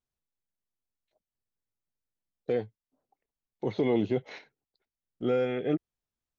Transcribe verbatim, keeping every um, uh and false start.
Sí, por eso lo eligió. La- él